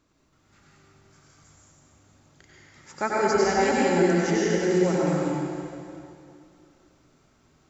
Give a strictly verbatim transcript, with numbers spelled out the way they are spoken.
В какой стране принадлежит Калифорния?